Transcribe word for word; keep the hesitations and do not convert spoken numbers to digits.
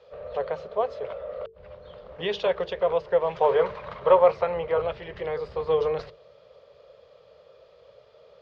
Taka sytuacja. Jeszcze jako ciekawostkę wam powiem, browar San Miguel na Filipinach został założony